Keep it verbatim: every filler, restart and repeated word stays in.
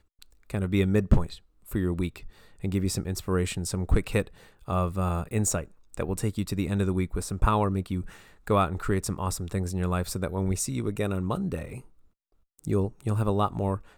kind of be a midpoint for your week and give you some inspiration, some quick hit of uh, insight that will take you to the end of the week with some power, make you go out and create some awesome things in your life so that when we see you again on Monday, you'll you'll have a lot more